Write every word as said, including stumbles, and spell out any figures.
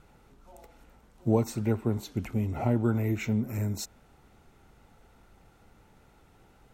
What's the difference between hibernation and